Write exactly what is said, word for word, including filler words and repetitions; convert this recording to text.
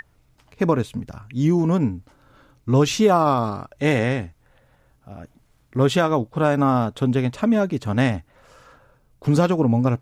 해버렸습니다. 이유는 러시아에 러시아가 우크라이나 전쟁에 참여하기 전에 군사적으로 뭔가를